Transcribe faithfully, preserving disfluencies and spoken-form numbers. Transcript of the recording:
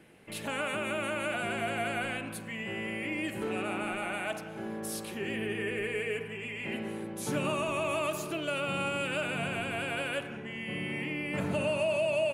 Can't be that Skippy, just let me home.